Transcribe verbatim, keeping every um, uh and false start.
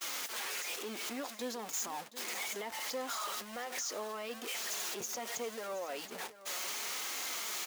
Ils eurent deux enfants, l'acteur Max Roeg et Satell Roeg.